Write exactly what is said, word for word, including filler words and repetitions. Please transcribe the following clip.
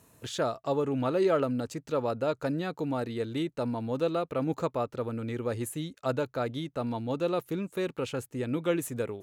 ವರ್ಷ ಅವರು ಮಲಯಾಳಂನ ಚಿತ್ರವಾದ ಕನ್ಯಾಕುಮಾರಿಯಲ್ಲಿ ತಮ್ಮ ಮೊದಲ ಪ್ರಮುಖ ಪಾತ್ರವನ್ನು ನಿರ್ವಹಿಸಿ, ಅದಕ್ಕಾಗಿ ತಮ್ಮ ಮೊದಲ ಫಿಲ್ಮ್ಫೇರ್ ಪ್ರಶಸ್ತಿಯನ್ನು ಗಳಿಸಿದರು.